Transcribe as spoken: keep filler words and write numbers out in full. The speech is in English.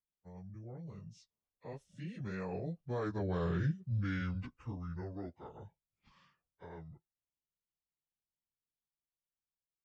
from New Orleans. A female, by the way, named Karina Rocca. Um,